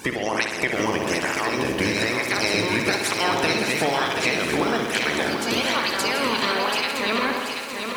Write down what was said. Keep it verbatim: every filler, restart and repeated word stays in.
People want to, people want to get out and do things, and you got something for a woman. Yeah, I do.